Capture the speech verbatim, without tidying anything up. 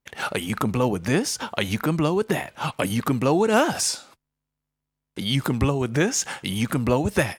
Or you can blow with this, or you can blow with that, or you can blow with us. You can blow with this, you can blow with that.